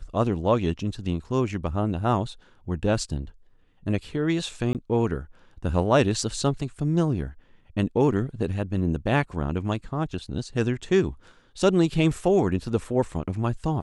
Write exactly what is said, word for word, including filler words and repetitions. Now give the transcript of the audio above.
with other luggage into the enclosure behind the house were destined, and a curious faint odor, the halitus of something familiar, an odor that had been in the background of my consciousness hitherto, suddenly came forward into the forefront of my thought.